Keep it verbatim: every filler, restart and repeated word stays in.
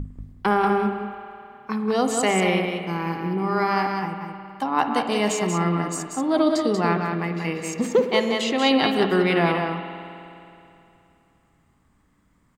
Um, I will say that, Nora, I thought the A S M R was a little too loud for my taste, and the chewing of the burrito